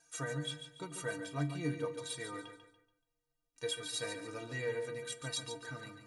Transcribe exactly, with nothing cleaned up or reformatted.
Friends, good friends, like you, Doctor Seward. This was said with a leer of inexpressible cunning.